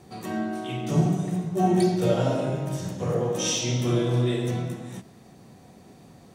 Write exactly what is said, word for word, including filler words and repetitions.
Иду, улетают прочь и были